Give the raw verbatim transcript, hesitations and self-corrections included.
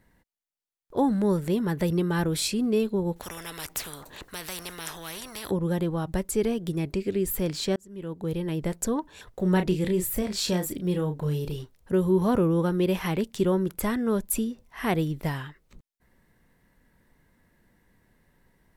Ũmũthĩ mathaa-inĩ ma rũcinĩ gũgũkorwo na matu. Mathaa-inĩ ma hwaĩ-inĩ ũrugarĩ wambatĩre nginya degree Celsius mĩrongo ĩrĩ na ithatũ kuma degree Celsius mĩrongo ĩrĩ. Rũhuho rũrũgamire harĩ kilomita noti harĩ ithaa.